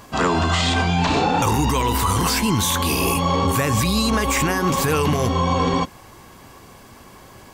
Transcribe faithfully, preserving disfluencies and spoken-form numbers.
Rudolf Hrušínský ve výjimečném filmu